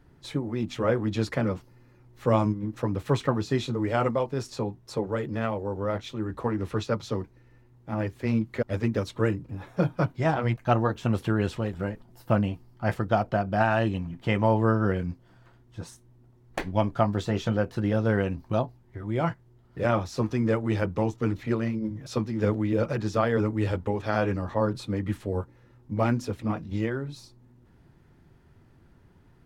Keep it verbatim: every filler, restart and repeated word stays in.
two weeks, right? We just kind of, from from the first conversation that we had about this till till right now, where we're actually recording the first episode, and I think I think that's great. Yeah, I mean, God works in mysterious ways, right? It's funny. I forgot that bag, and you came over, and just one conversation led to the other, and well, here we are. Yeah, something that we had both been feeling, something that we uh, a desire that we had both had in our hearts, maybe for months, if not years.